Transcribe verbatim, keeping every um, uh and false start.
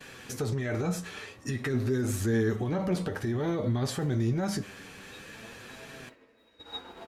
estas mierdas y que desde una perspectiva más femenina